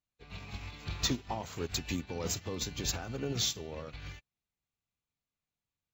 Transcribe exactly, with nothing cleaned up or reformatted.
to offer it to people as opposed to just have it in a store